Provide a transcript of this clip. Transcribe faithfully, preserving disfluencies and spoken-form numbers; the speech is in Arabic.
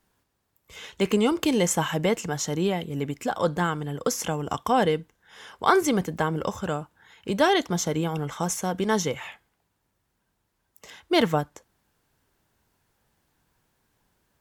لكن يمكن لصاحبات المشاريع يلي بيتلقوا الدعم من الأسرة والأقارب وأنظمة الدعم الأخرى إدارة مشاريعهم الخاصة بنجاح. ميرفت